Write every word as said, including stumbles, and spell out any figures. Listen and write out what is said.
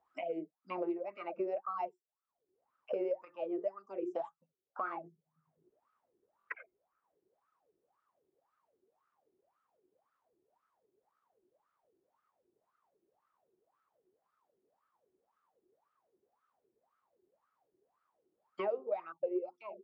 él, me imagino que tiene que ver con eso, que de pequeño te autorizaste con él. Yo, bueno, te digo que